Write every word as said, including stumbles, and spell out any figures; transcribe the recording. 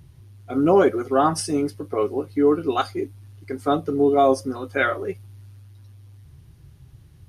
Annoyed with Ram Singh's proposal, he ordered Lakit to confront the Mughals militarily.